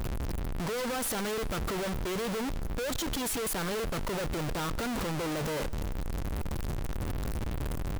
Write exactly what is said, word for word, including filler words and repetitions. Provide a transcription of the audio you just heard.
கோவா சமையல் பக்குவம் பெரிதும் போர்ச்சுகீசிய சமையல் பக்குவத்தின் தாக்கம் கொண்டுள்ளது.